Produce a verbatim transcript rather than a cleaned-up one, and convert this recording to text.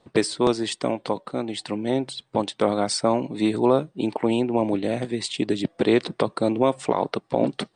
Pessoas estão tocando instrumentos, ponto de interrogação, vírgula, incluindo uma mulher vestida de preto tocando uma flauta, ponto.